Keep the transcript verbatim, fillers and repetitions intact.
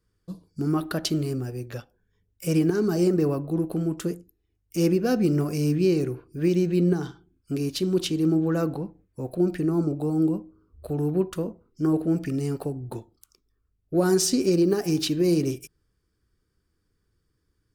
mu makkati n'emabega. Erina amayembe waggulu ku mutwe. Ebiba bino ebyeru biri bina ng'ekimu kiri mu bulago okumpi n'omugongo, ku lubuto n'okumpi n'enkoggo. Wansi erina ekibeere